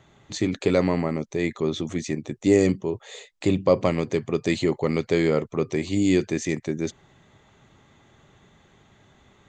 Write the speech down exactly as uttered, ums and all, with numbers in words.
si que la mamá no te dedicó suficiente tiempo, que el papá no te protegió cuando te debió haber protegido, te sientes